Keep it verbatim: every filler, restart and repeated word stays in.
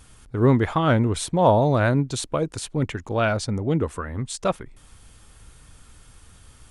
The room behind was small and, despite the splintered glass in the window frame, stuffy.